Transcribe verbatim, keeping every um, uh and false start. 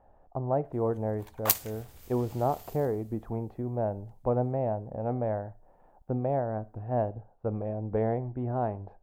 Unlike the ordinary stretcher, it was not carried between two men, but a man and a mare, the mare at the head, the man bearing behind.